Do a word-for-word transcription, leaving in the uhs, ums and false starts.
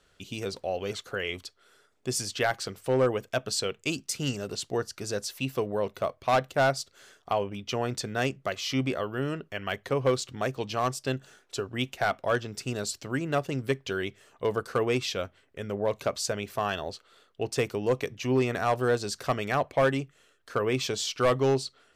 he has always craved. This is Jackson Fuller with episode eighteen of the Sports Gazette's FIFA World Cup podcast. I will be joined tonight by Shubi Arun and my co-host Michael Johnston to recap Argentina's three nothing victory over Croatia in the World Cup semifinals. We'll take a look at Julian Alvarez's coming out party, Croatia's struggles,